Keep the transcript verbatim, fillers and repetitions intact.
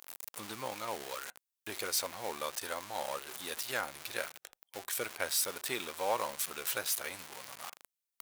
Under många år lyckades han hålla Tiramar i ett järngrepp och förpestade tillvaron för de flesta invånarna.